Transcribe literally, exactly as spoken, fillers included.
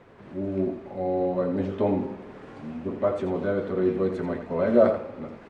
u, ovaj, među tom grupacijom od devetoro i dvojice mojih kolega.